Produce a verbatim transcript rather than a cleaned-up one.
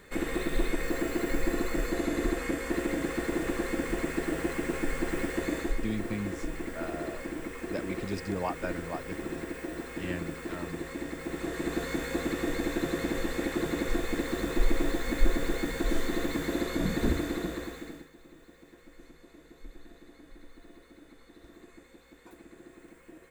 doing things uh, that we could just do a lot better, a lot differently. And um,